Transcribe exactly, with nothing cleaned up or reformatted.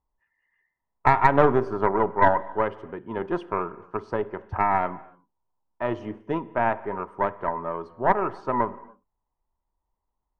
I, I know this is a real broad question, but you know, just for, for sake of time, as you think back and reflect on those, what are some of